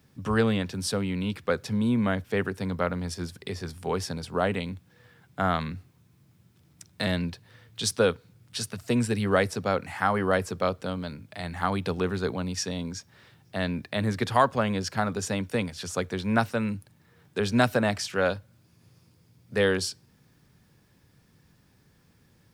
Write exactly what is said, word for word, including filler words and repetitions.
brilliant and so unique. But to me, my favorite thing about him is his is his voice and his writing, um, and just the just the things that he writes about and how he writes about them and and how he delivers it when he sings, and and his guitar playing is kind of the same thing. It's just like there's nothing there's nothing extra. There's